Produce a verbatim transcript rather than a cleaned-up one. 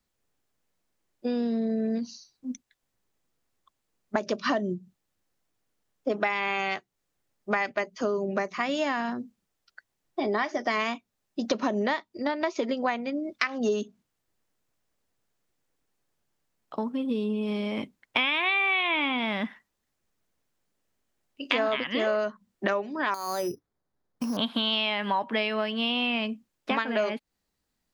Ừm, bà chụp hình thì bà bà bà thường bà thấy uh, này nói sao ta, đi chụp hình đó nó nó sẽ liên quan đến ăn gì? Ủa cái gì? À, biết ăn chưa biết ảnh. chưa Đúng rồi. Một điều rồi nha, chắc Mang là được